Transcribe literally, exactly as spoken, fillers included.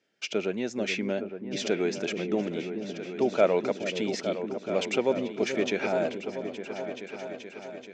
szczerze nie znosimy i z czego jesteśmy dumni. Tu Karol Kapuściński, Wasz przewodnik po świecie H R.